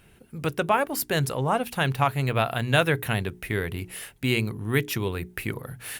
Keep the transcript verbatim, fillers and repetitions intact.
But the Bible spends a lot of time talking about another kind of purity, being ritually pure.